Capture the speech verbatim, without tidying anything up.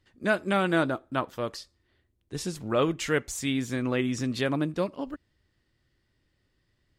No, no, no, no, no, folks. This is road trip season, ladies and gentlemen. Don't over...